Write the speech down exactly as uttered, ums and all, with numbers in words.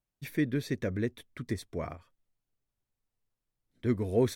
qui fait de ces tablettes tout espoir. De grosses